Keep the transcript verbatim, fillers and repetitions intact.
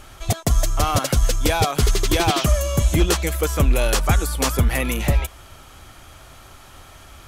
Uh, yo, yo, you looking for some love? I just want some Henny.